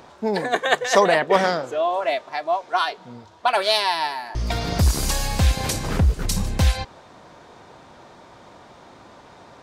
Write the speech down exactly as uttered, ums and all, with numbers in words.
Số đẹp quá ha. Số đẹp hai mươi mốt. Rồi, ừ. bắt đầu nha.